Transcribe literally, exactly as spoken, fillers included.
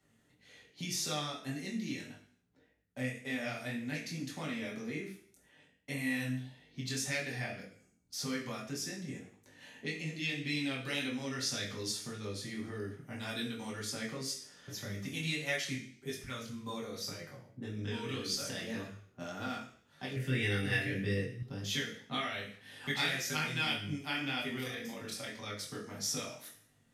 he saw an Indian uh, in nineteen twenty, I believe, and he just had to have it. So he bought this Indian. Indian being a brand of motorcycles, for those of you who are not into motorcycles. That's right. The Indian actually is pronounced motorcycle. The motorcycle. Yeah. Uh-huh. I can fill you in on that okay. in a bit. But. Sure. All right. I, I'm not. I'm not really a motorcycle expert myself.